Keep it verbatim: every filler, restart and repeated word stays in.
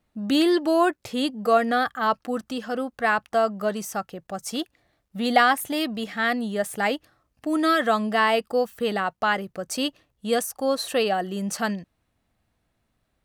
Billboard ठिक गर्न आपूर्तिहरू प्राप्त गरिसकेपछि, विलासले बिहान यसलाई पुनः रङ्गाइएको फेला पारेपछि यसको श्रेय लिन्छन्।